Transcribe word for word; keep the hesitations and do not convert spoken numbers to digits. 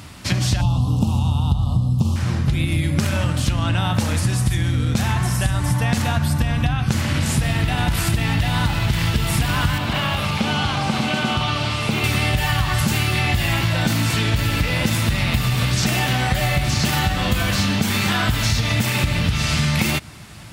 We will join our voices to that sound. Stand up, stand up, stand up, stand up. The time has come. Sing it out, sing an anthem to His name. A generation worshiping unchained.